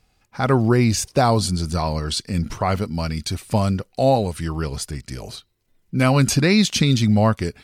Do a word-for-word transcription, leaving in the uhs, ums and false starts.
How to raise thousands of dollars in private money to fund all of your real estate deals. Now, in today's changing market,